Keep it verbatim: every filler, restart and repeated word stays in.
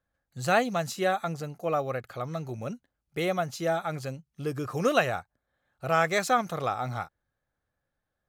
जाय मानसिया आंजों कलाबरेट खालामनांगौमोन बे मानसिया आंजों लोगोखौनो लाया। रागायासो हामथारला आंहा!